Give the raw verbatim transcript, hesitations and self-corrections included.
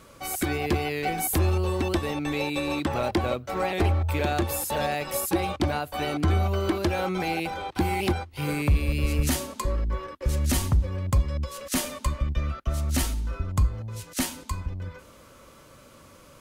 Fear soothing me, but the breakup sex ain't nothing new to me. He, he.